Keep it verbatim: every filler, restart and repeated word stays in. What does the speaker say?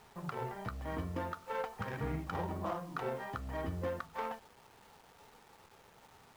Mambo, Perico Mambo.